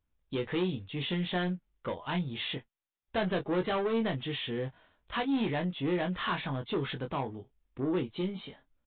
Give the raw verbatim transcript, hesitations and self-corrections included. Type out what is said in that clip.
也可以隐居深山，苟安一世。但在国家危难之时，他毅然决然踏上了救世的道路，不畏艰险，